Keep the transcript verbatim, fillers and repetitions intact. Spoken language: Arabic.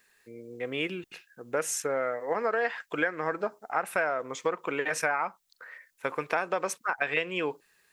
جميل. بس آه، وانا رايح الكليه النهارده، عارفه مشوار الكليه ساعه، فكنت قاعد بقى بسمع اغاني